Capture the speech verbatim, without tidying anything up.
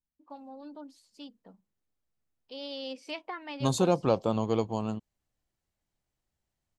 como un dulcito. Y sí está medio No será cosito. plátano que lo ponen.